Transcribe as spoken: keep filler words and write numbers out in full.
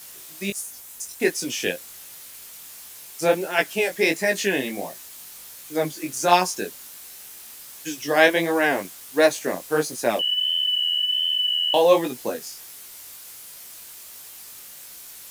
these hits and shit. I'm, I can't pay attention anymore. Because I'm exhausted. Just driving around. Restaurant, person's house. All over the place.